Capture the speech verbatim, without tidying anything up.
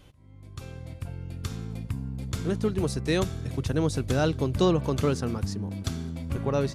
En este último seteo escucharemos el pedal con todos los controles al máximo. Recuerda visitar